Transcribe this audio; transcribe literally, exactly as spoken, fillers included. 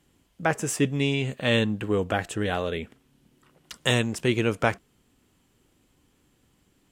back to Sydney, and we were back to reality. And speaking of back